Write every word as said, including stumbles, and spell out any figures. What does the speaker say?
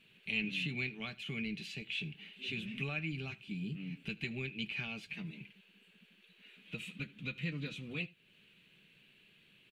and mm. she went right through an intersection. She was bloody lucky mm. that there weren't any cars coming. The, the, the pedal just went